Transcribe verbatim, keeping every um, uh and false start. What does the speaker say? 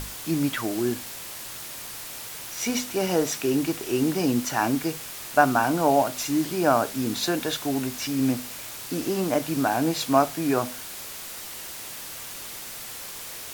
i mit hoved. Sidst jeg havde skænket engle en tanke, var mange år tidligere i en søndagsskoletime i en af de mange småbyer